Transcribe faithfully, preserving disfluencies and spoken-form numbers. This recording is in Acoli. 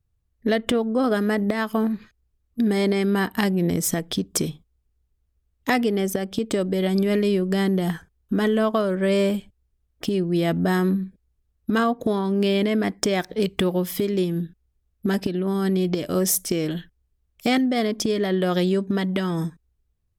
Latuk goga ma dako mene ma Agnes Akite. Agnes Akite obedo anywal i Uganda ma lokore ki wi abam ma okwongo ngene matek i tuko filim ma kilwongo ni The Hostel. En bene tye lalok i yub madongo.